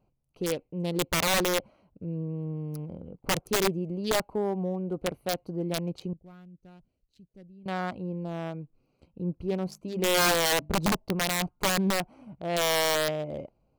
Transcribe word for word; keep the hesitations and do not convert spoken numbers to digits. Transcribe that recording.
che nelle parole mh, quartiere idilliaco, mondo perfetto degli anni cinquanta, cittadina in, in pieno stile progetto Manhattan, eh,